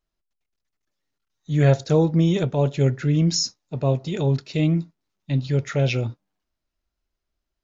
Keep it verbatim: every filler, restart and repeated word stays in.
You have told me about your dreams, about the old king, and your treasure.